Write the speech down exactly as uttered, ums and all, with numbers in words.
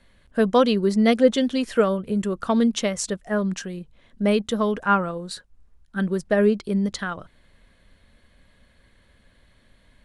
Her body was negligently thrown into a common chest of elm tree, made to hold arrows, and was buried in the tower.